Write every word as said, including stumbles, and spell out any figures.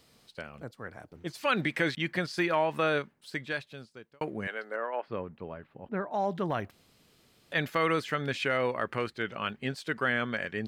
down. That's where it happens. It's fun because you can see all the suggestions that don't win, and they're also delightful. They're all delightful. And photos from the show are posted on Instagram at